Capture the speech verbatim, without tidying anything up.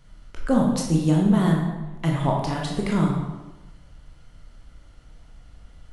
got the young man and hopped out of the car.